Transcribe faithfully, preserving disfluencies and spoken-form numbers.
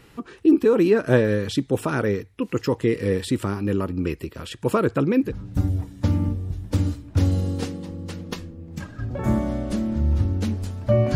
In teoria eh, si può fare tutto ciò che eh, si fa nell'aritmetica, si può fare talmente...